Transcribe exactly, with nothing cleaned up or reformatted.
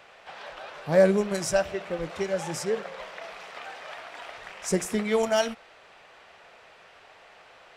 ¿Hay algún mensaje que me quieras decir? Se extinguió un alma.